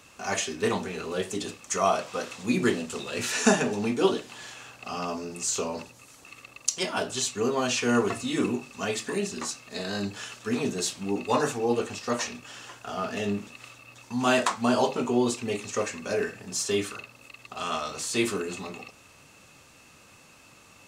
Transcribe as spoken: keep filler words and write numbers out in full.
Actually, they don't bring it to life, they just draw it, but we bring it to life when we build it. Um, so, yeah, I just really want to share with you my experiences and bring you this wonderful world of construction. Uh, and my, my ultimate goal is to make construction better and safer. Uh, safer is my goal.